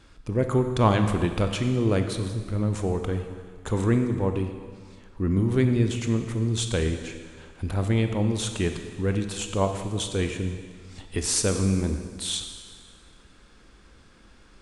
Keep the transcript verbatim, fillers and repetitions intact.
The record time for detaching the legs of the pianoforte, covering the body, removing the instrument from the stage and having it on the skid ready to start for the station is seven minutes.